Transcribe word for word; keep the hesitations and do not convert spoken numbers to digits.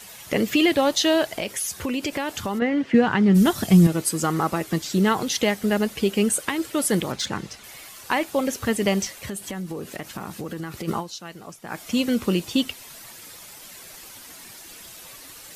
Denn viele deutsche Ex-Politiker trommeln für eine noch engere Zusammenarbeit mit China und stärken damit Pekings Einfluss in Deutschland. Altbundespräsident Christian Wulff etwa wurde nach dem Ausscheiden aus der aktiven Politik